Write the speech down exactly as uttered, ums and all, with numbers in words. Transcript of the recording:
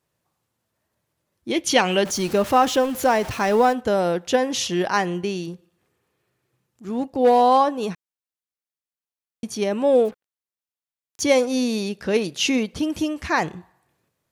也讲了几个发生在台湾的真实案例。如果你节目建议可以去听听看。